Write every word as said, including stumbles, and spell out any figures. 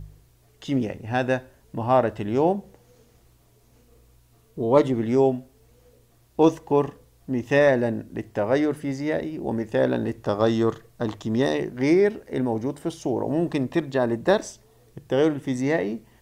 كيميائي. هذا مهارة اليوم. وواجب اليوم: اذكر مثالا للتغير الفيزيائي ومثالا للتغير الكيميائي غير الموجود في الصورة. وممكن ترجع للدرس التغير الفيزيائي